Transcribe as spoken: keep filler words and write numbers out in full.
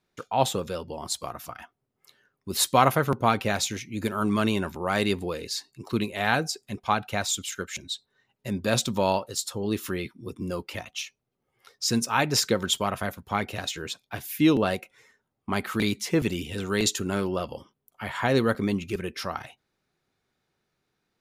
are also available on Spotify. With Spotify for Podcasters, you can earn money in a variety of ways, including ads and podcast subscriptions. And best of all, it's totally free with no catch. Since I discovered Spotify for Podcasters, I feel like my creativity has raised to another level. I highly recommend you give it a try.